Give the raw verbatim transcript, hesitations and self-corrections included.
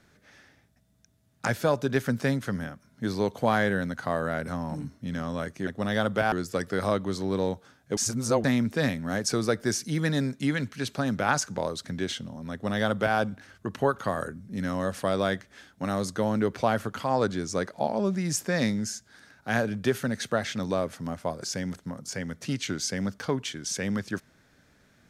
I felt a different thing from him. He was a little quieter in the car ride home. Mm. You know, like, like when I got it back, it was like the hug was a little, it was the same thing, right? So it was like this, even in, even just playing basketball, it was conditional. And like when I got a bad report card, you know, or if I like, when I was going to apply for colleges, like all of these things, I had a different expression of love from my father. Same with, same with teachers, same with coaches, same with your